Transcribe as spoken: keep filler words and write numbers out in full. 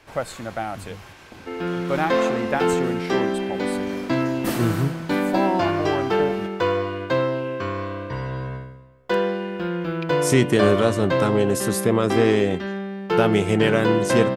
question about it, but actually that's your insurance policy. Mm-hmm. Far more important. Sí, tienes razón, también estos temas de también generan cierto